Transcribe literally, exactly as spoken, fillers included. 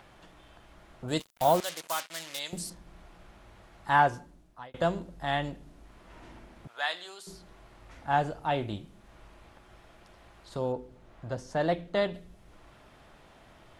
with all the department names as item and values as I D. So the selected